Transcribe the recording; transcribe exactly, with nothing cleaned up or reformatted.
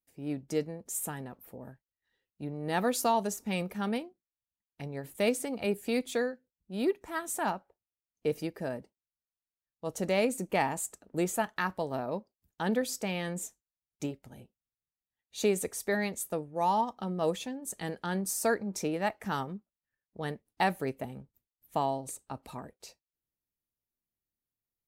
you didn't sign up for. You never saw this pain coming, and you're facing a future you'd pass up if you could. Well, today's guest, Lisa Appelo, understands deeply. She's experienced the raw emotions and uncertainty that come when everything falls apart.